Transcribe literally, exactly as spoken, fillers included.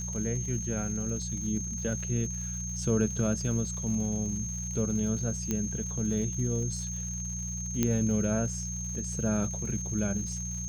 colegio ya no lo seguí, ya que sobre todo hacíamos como torneos así entre colegios y en horas extracurriculares.